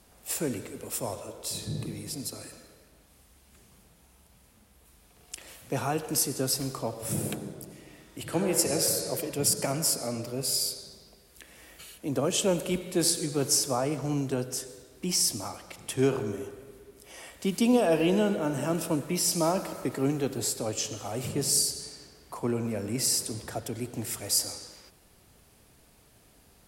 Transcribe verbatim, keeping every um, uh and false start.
völlig überfordert gewesen sein. Behalten Sie das im Kopf. Ich komme jetzt erst auf etwas ganz anderes. In Deutschland gibt es über zweihundert Bismarck-Türme. Die Dinge erinnern an Herrn von Bismarck, Begründer des Deutschen Reiches, Kolonialist und Katholikenfresser.